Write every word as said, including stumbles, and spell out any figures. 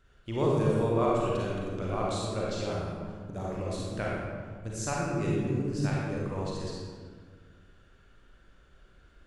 He was therefore about to return to the Palazzo Bracciano without loss of time, when suddenly a loon suddenly crossed his